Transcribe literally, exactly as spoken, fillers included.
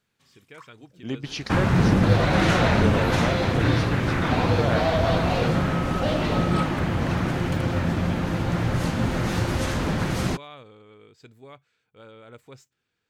C'est le cas, c'est un groupe qui... Les bicyclettes. Euh, cette voix euh, à la fois